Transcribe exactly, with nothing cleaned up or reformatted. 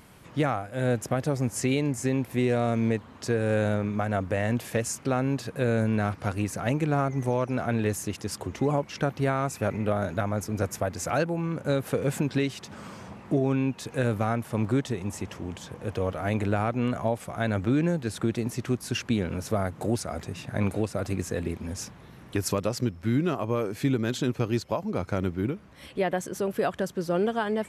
Ja, äh, zweitausendzehn sind wir mit äh, meiner Band Festland äh, nach Paris eingeladen worden, anlässlich des Kulturhauptstadtjahrs. Wir hatten da damals unser zweites Album äh, veröffentlicht und äh, waren vom Goethe-Institut äh, dort eingeladen, auf einer Bühne des Goethe-Instituts zu spielen. Es war großartig, ein großartiges Erlebnis. Jetzt war das mit Bühne, aber viele Menschen in Paris brauchen gar keine Bühne. Ja, das ist irgendwie auch das Besondere an der